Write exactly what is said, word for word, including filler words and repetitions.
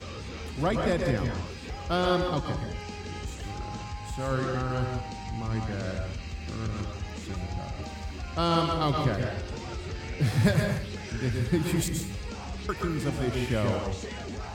Write that down. Um, okay. Sorry, Erna. My bad. Erna. Um, okay. The Perkins of this show.